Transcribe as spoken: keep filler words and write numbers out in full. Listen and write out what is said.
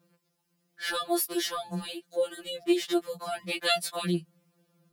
সমস্ত সমূহই কোন নির্দিষ্ট ভূখণ্ডে কাজ করে।